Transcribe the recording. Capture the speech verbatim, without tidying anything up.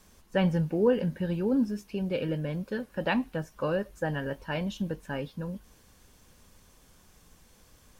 Sein Symbol im Periodensystem der Elemente verdankt das Gold seiner lateinischen Bezeichnung